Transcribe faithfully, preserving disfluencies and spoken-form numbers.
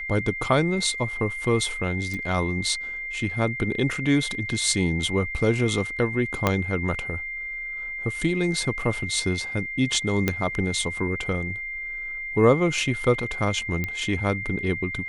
By the kindness of her first friends, the Allens, she had been introduced into scenes where pleasures of every kind had met her. Her feelings, her preferences, had each known the happiness of a return. Wherever she felt attachment, she had been able to